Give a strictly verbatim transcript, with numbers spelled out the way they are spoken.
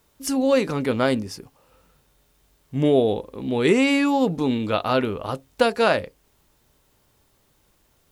都合いい環境ないんですよ。もうもう栄養分があるあったかい